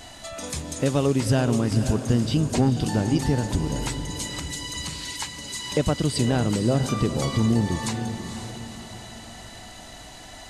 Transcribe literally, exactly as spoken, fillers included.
É valorizar o mais importante encontro da literatura. É patrocinar o melhor futebol do mundo.